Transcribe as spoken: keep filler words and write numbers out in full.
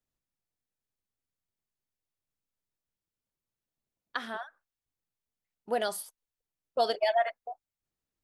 Ajá. Bueno, s- podría dar.